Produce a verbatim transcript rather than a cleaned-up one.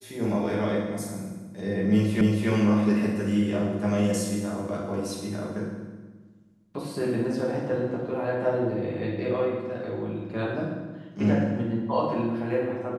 فيهم او ايه رأيك مثلا؟ آه، مين فيهم مين فيهم راح للحتة دي او تميز فيها او بقى كويس فيها او كده؟ بص، بالنسبة للحتة اللي انت بتقول عليها بتاع ال ال إيه آي بتاع والكلام ده، دي كانت امم. من النقط اللي مخليني محتار